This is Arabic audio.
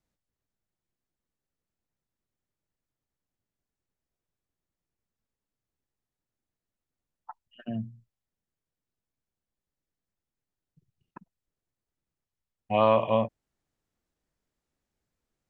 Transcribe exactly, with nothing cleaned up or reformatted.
مم. اه اه.